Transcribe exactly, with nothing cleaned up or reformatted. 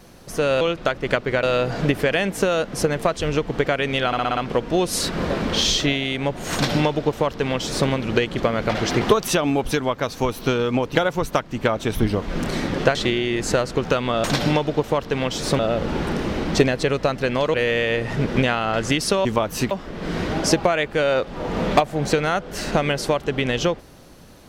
Să tactica pe care diferență, să ne facem jocul pe care ni l-am propus și mă, mă bucur foarte mult și sunt mândru de echipa mea că am câștigat. Toți am observat că ați fost motiv. Care a fost tactica acestui joc? Da, și să ascultăm, mă bucur foarte mult și sunt ce ne-a cerut antrenorul, ne-a zis-o. Se pare că a funcționat, a mers foarte bine joc.